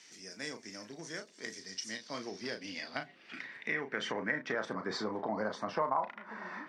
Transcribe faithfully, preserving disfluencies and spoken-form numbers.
via nem a opinião do governo, evidentemente não envolvia a minha, né? Eu, pessoalmente, essa é uma decisão do Congresso Nacional,